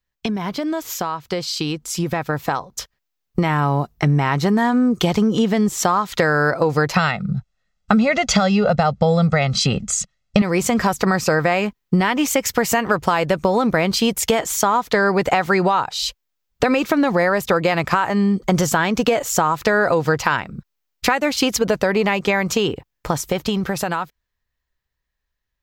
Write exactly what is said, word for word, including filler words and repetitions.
Imagine the softest sheets you've ever felt. Now, imagine them getting even softer over time. I'm here to tell you about Boll and Branch sheets. In a recent customer survey, ninety-six percent replied that Boll and Branch sheets get softer with every wash. They're made from the rarest organic cotton and designed to get softer over time. Try their sheets with a thirty-night guarantee, plus fifteen percent off.